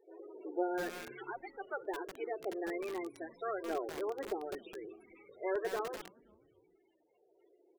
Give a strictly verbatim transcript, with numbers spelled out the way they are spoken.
But I picked up a basket at the ninety-nine cent store. No, it was a Dollar Tree. It was a Dollar Tree.